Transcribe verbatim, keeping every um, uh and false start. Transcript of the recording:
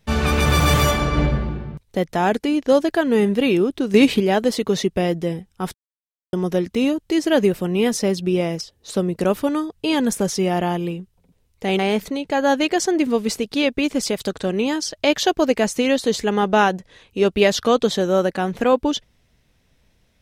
Τετάρτη, δώδεκα Νοεμβρίου του δύο χιλιάδες είκοσι πέντε. Αυτό το μοδελτίο της ραδιοφωνίας ες μπι ες. Στο μικρόφωνο η Αναστασία Ράλη. Τα Ηνωμένα Έθνη καταδίκασαν την φοβιστική επίθεση αυτοκτονίας έξω από δικαστήριο στο Ισλαμαμπάντ, η οποία σκότωσε δώδεκα ανθρώπους